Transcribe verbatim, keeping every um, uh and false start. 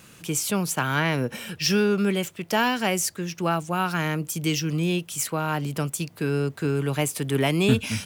Question ça, hein. Je me lève plus tard, est-ce que je dois avoir un petit déjeuner qui soit à l'identique que, que le reste de l'année ?